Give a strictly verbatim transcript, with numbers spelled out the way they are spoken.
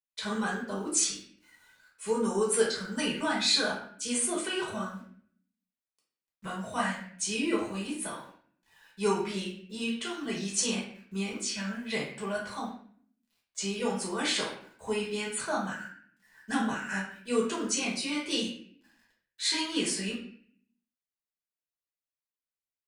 城门陡起，伏奴自城内乱射，几色飞黄。文焕急欲回走，右臂已中了一箭，勉强忍住了痛，即用左手挥鞭策马，那马又中箭撅地，身亦随